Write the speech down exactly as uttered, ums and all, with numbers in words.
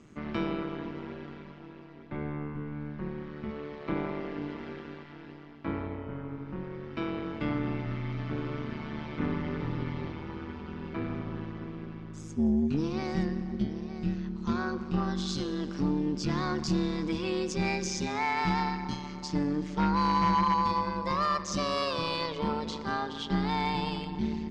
思念划破时空交织的界限，尘封的记忆如潮水